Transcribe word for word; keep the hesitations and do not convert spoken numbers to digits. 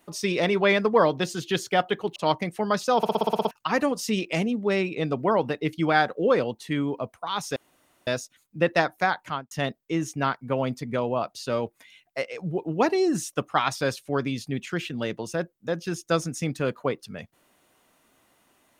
see any way in the world. This is just skeptical talking for myself. I don't see any way in the world that if you add oil to a process that that fat content is not going to go up. So uh, w- what is the process for these nutrition labels? That, that just doesn't seem to equate to me.